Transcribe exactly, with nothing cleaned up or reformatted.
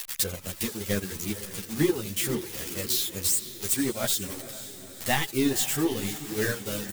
to uh, get together in the evening. Really and truly, as, as the three of us know, that is truly where the